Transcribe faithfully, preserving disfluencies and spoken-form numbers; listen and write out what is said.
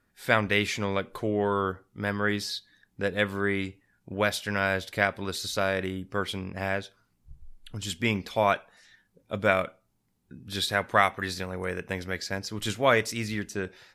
foundational, like core memories that every westernized capitalist society person has, which is being taught about just how property is the only way that things make sense, which is why it's easier to